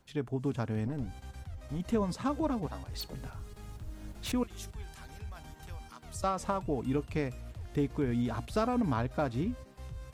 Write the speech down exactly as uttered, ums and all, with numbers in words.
실의 보도 자료에는 이태원 사고라고 나와 있습니다. 시월 이십구일 당일만 이태원 압사 사고 이렇게 돼 있고요. 이 압사라는 말까지